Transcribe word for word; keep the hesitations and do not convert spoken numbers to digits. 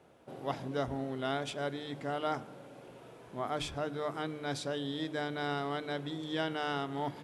وحده لا شريك له، وأشهد أن سيدنا ونبينا محمد